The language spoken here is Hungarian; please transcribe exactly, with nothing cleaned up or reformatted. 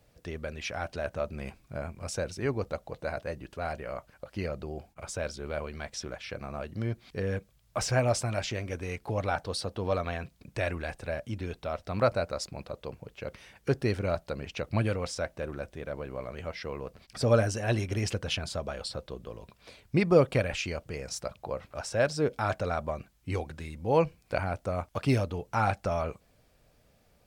tében is át lehet adni a szerző jogot, akkor tehát együtt várja a kiadó a szerzővel, hogy megszülessen a nagymű. A felhasználási engedély korlátozható valamilyen területre, időtartamra, tehát azt mondhatom, hogy csak öt évre adtam, és csak Magyarország területére, vagy valami hasonlót. Szóval ez elég részletesen szabályozható dolog. Miből keresi a pénzt akkor a szerző? Általában jogdíjból, tehát a, a kiadó által